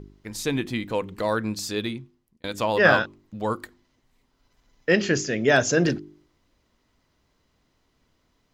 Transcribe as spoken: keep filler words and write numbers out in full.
I can send it to you, called Garden City, and it's all yeah. about work. Interesting. Yeah, send it.